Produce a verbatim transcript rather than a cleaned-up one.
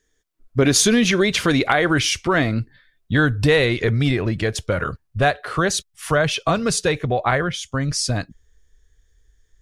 But as soon as you reach for the Irish Spring, your day immediately gets better. That crisp, fresh, unmistakable Irish Spring scent